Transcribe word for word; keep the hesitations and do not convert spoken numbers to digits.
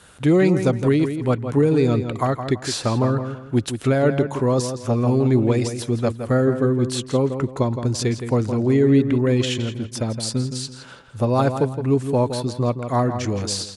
During the brief but brilliant Arctic summer, which flared across the lonely wastes with a fervor which strove to compensate for the weary duration of its absence, the life of Blue Fox was not arduous.